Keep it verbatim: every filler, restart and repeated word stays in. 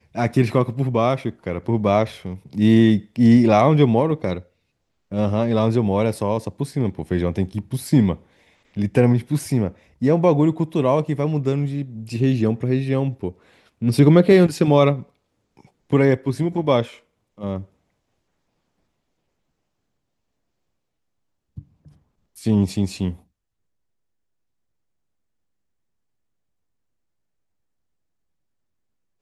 Aqui eles colocam por baixo, cara, por baixo. E, e lá onde eu moro, cara. Aham, e lá onde eu moro é só, só por cima, pô. O feijão tem que ir por cima. Literalmente por cima. E é um bagulho cultural que vai mudando de, de região pra região, pô. Não sei como é que é aí onde você mora. Por aí, é por cima ou por baixo? Ah, sim, sim, sim.